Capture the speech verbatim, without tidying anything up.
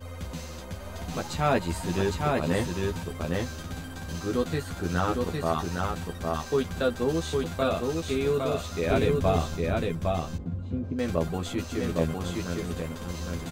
まあ、チャージするとかね、するとかね、グロテスクなとか、こういった動詞とか形容動詞であれば、新規メンバー募集中みたいな感じなんです。